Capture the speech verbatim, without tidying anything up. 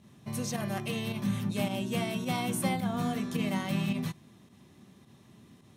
じゃないイェイイェイイェイセロリ嫌い